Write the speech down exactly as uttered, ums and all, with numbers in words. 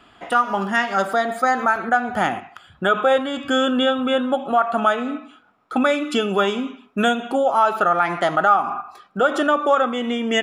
trong bằng hai ở fan fan bạn đăng thả nở bên đi cứ niêng miên mục mọt thầm ấy không anh trường với nâng cô oi sờ lành tại mà đỏ đối cho nó po miên miên